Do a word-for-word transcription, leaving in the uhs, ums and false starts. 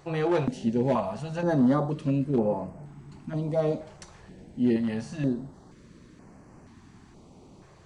没有问题的话，说真的，你要不通过，那应该也也是。